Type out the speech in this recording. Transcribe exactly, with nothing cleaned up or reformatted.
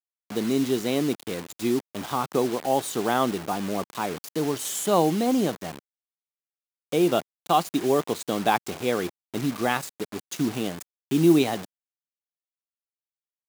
The ninjas and the kids, Duke and Hako, were all surrounded by more pirates. There were so many of them. Ava tossed the Oracle Stone back to Harry, and he grasped it with two hands. He knew he had